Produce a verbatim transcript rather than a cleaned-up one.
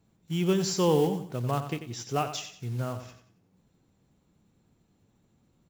Even so, the market is large enough.